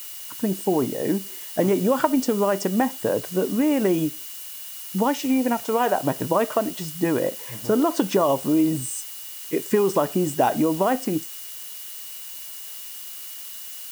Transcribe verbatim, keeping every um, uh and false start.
happening for you, and yet you're having to write a method that really, why should you even have to write that method? Why can't it just do it? Mm-hmm. So a lot of Java is, it feels like is that you're writing